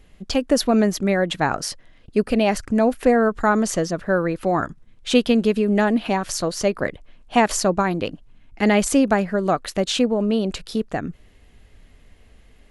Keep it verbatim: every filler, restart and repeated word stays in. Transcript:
Take this woman's marriage vows. You can ask no fairer promises of her reform. She can give you none half so sacred, half so binding, and I see by her looks that she will mean to keep them.